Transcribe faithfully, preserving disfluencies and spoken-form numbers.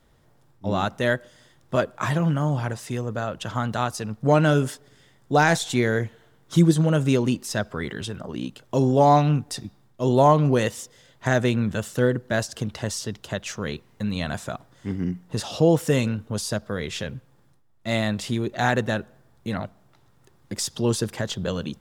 a mm. lot there. But I don't know how to feel about Jahan Dotson. One of last year, he was one of the elite separators in the league, along to, along with having the third best contested catch rate in the N F L. Mm-hmm. His whole thing was separation, and he added that, you know, explosive catchability